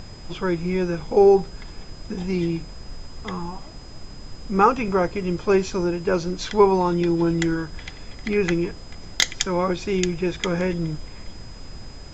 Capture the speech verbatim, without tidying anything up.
right here that hold the uh, mounting bracket in place so that it doesn't swivel on you when you're using it. So obviously you just go ahead and